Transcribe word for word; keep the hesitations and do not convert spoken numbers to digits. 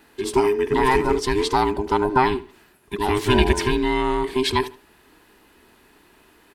Dan sta je met de ja, ik wil het zeggen, Stalin komt daar nog bij. Dan vind ik het geen, uh, geen slecht